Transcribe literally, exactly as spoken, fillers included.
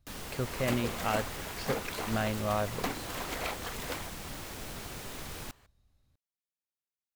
Kilkenny are Trip's main rivals.